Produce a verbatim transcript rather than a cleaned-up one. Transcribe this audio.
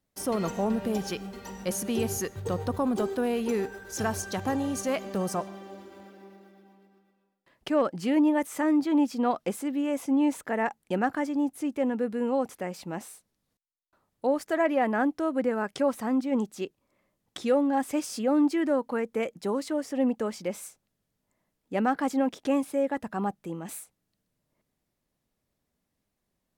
総のホームページ エスビーエスドットコムドットエーユー スラスジャパニーズへどうぞ。今日じゅうにがつさんじゅうにちの エスビーエス ニュースから山火事についての部分をお伝えします。オーストラリア南東部では今日さんじゅうにち、気温が摂氏よんじゅうどを超えて上昇する見通しです。山火事の危険性が高まっています。